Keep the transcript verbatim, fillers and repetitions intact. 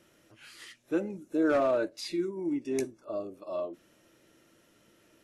Then there are uh, two we did of uh,